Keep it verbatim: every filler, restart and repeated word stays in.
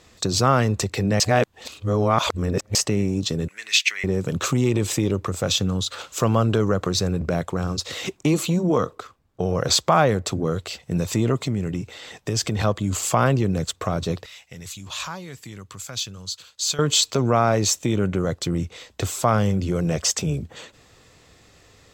designed to connect stage and administrative and creative theater professionals from underrepresented backgrounds. If you work or aspire to work in the theater community, this can help you find your next project. And if you hire theater professionals, search the Rise Theater Directory to find your next team.